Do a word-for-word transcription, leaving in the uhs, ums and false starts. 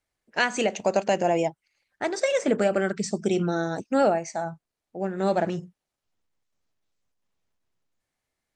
Ah, sí, la chocotorta de toda la vida. Ah, no sabía que se le podía poner queso crema. Es nueva esa. O bueno, nueva para mí.